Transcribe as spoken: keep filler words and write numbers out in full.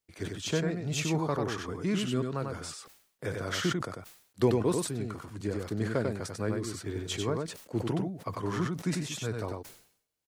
и кирпичами ничего хорошего, и жмет на газ. Это ошибка. Дом родственников, где автомеханик остановился переночевать, к утру окружит тысячная толпа.